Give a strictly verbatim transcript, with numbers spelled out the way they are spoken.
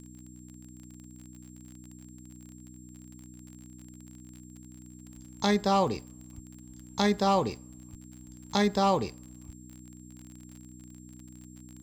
I doubt it. I doubt it. I doubt it.